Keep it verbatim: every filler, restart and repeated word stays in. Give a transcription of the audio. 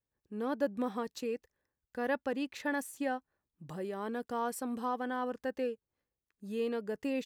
न दद्मः चेत् करपरीक्षणस्य भयानका सम्भावना वर्तते, येन गतेष्